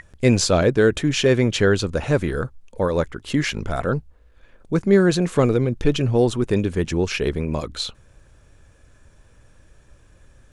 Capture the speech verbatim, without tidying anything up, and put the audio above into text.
Inside, there are two shaving chairs of the heavier, or electrocution pattern, with mirrors in front of them and pigeonholes with individual shaving mugs.